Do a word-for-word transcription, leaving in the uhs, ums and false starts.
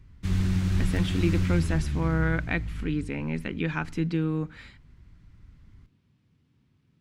Essentially, the process for egg freezing is that you have to do